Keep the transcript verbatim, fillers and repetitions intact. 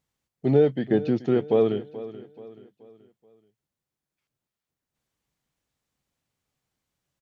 Una de Pikachu estaría padre.